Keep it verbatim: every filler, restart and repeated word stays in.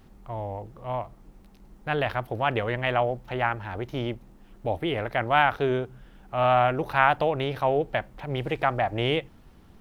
อ๋อก็นั่นแหละครับผมว่าเดี๋ยวยังไงเราพยายามหาวิธีบอกพี่เอกแล้วกันว่าคือเอ่อลูกค้าโต๊ะนี้เขาแบบถ้ามีพฤติกรรมแบบนี้